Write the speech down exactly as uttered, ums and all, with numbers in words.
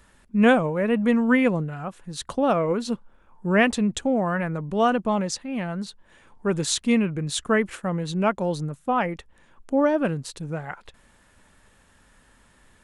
No, it had been real enough. His clothes, rent and torn, and the blood upon his hands, where the skin had been scraped from his knuckles in the fight, bore evidence to that.